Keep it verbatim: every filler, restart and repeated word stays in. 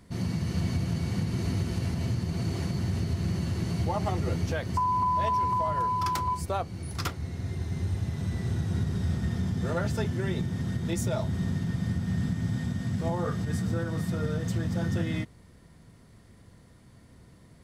one hundred, checked. Engine fire. Stop. Reverse take green. Diesel. Tower, this is Airbus uh, A three twenty.